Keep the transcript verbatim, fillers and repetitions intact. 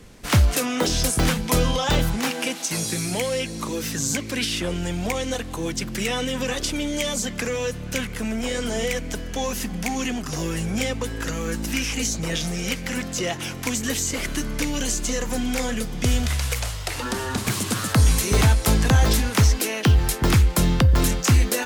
Ты наша с тобой лайф, никотин, ты мой кофе, запрещенный мой наркотик. Пьяный врач меня закроет, только мне на это пофиг. Буря мглой, небо кроет, вихри снежные крутя. Пусть для всех ты дура, стерва, но любимка. Я потрачу весь кэш на тебя.